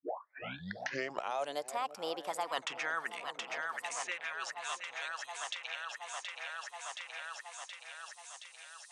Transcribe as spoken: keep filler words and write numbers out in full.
came out and attacked me because I went to Germany. Went to Germany. Said I was going to Germany.